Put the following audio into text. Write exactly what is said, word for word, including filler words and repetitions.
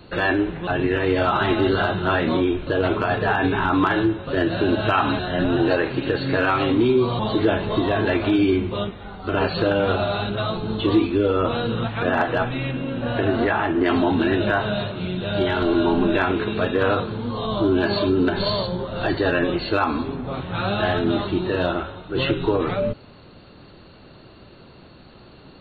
Dan Hari Raya Aidiladha ini dalam keadaan aman dan tentram, dan negara kita sekarang ini sudah tidak lagi berasa curiga terhadap kerajaan yang memerintah yang memegang kepada lunas-lunas ajaran Islam, dan kita bersyukur